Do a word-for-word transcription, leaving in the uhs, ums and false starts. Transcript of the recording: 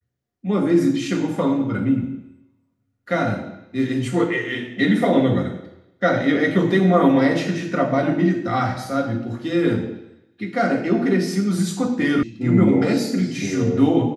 Uma vez ele chegou falando pra mim, cara, ele, tipo, ele ele falando agora, cara, eu- é que eu tenho uma, uma ética de trabalho militar, sabe? Porque, porque, cara, eu cresci nos escoteiros e o meu mestre de Nossa judô